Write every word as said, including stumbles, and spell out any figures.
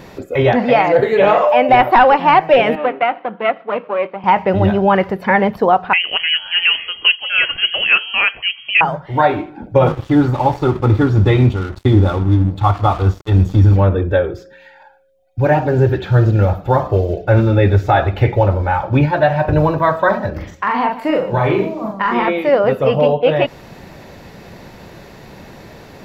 Yeah. Yes. You know? And that's how it happens. But that's the best way for it to happen when yeah. you want it to turn into a pop. Right, but here's also, but here's the danger too, though. We talked about this in season one of the Dose. What happens if it turns into a throuple and then they decide to kick one of them out? We had that happen to one of our friends. I have too. Right? I have too. It's, it, it, it,